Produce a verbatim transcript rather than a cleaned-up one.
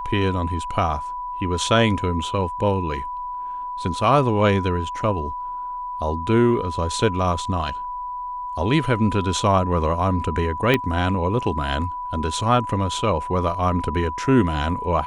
appeared on his path, he was saying to himself boldly, "Since either way there is trouble, I'll do as I said last night. I'll leave heaven to decide whether I'm to be a great man or a little man, and decide for myself whether I'm to be a true man or a